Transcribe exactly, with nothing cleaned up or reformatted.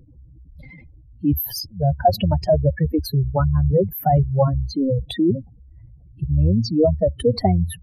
If the customer tags the prefix with one hundred, five one zero two, it means you want a two times